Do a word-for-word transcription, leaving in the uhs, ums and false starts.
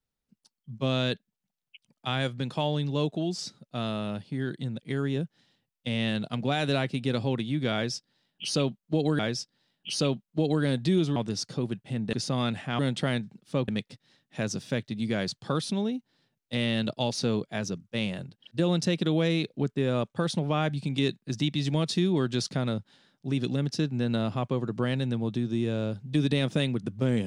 but I have been calling locals uh, here in the area, and I'm glad that I could get a hold of you guys. So what we're guys, so what we're going to do is we're all this COVID pandemic on how we're going to try and focus has affected you guys personally and also as a band. Dylan, take it away with the uh, personal vibe. You can get as deep as you want to, or just kind of leave it limited, and then uh, hop over to Brandon. Then we'll do the uh, do the damn thing with the band.